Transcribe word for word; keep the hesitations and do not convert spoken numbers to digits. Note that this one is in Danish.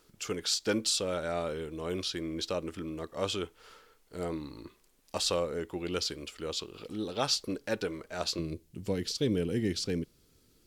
to an extent, så er øh, nøgenscenen i starten af filmen nok også, øhm, og så øh, gorillascenen selvfølgelig også. Resten af dem er sådan, hvor ekstreme eller ikke ekstreme.